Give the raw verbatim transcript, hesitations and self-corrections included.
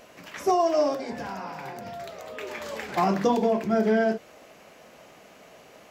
Szólógitár! A dobok mögött